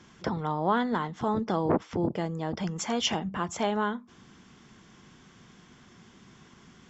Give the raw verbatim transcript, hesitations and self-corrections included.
銅鑼灣蘭芳道附近有停車場泊車嗎